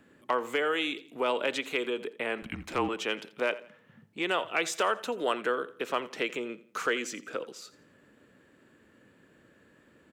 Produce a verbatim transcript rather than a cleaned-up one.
are very well educated and intelligent that, you know, I start to wonder if I'm taking crazy pills.